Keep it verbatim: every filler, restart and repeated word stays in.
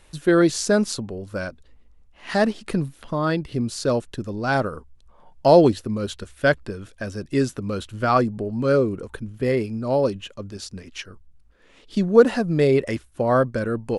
is very sensible that, had he confined himself to the latter, always the most effective as it is the most valuable mode of conveying knowledge of this nature, he would have made a far better book.